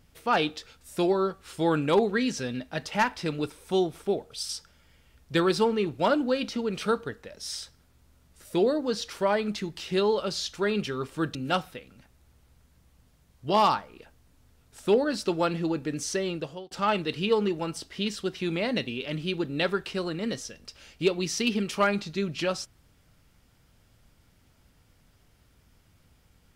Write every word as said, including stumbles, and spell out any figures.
fight, Thor, for no reason, attacked him with full force. There is only one way to interpret this. Thor was trying to kill a stranger for nothing. Why? Thor is the one who had been saying the whole time that he only wants peace with humanity and he would never kill an innocent. Yet we see him trying to do just